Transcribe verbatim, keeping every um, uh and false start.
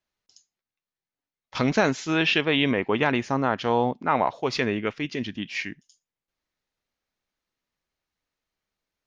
彭赞斯是位于美国亚利桑那州纳瓦霍县的一个非建制地区。